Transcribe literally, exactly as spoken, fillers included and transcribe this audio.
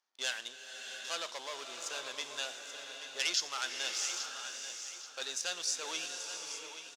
يعني خلق الله الإنسان منا يعيش مع الناس، فالإنسان السوي